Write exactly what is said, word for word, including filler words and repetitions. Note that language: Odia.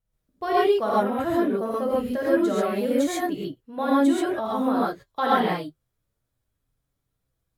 ପରି କର୍ମଠ ଲୋକଙ୍କ ଭିତରୁ ଜଣେ ହେଉଛନ୍ତି ମଞ୍ଜୁର ଅହମଦ ଅଲାଇ।